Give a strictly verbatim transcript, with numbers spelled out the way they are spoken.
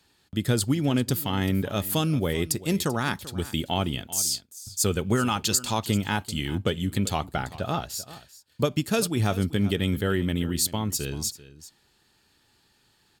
because we wanted to find a fun way to interact with the audience so that we're not just talking at you, but you can talk back to us. But because we haven't been getting very many responses,